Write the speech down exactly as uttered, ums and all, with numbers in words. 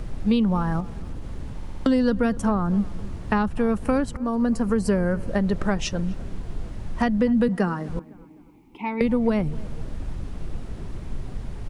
Meanwhile, Louis Le Breton, after a first moment of reserve and depression, had been beguiled, carried away.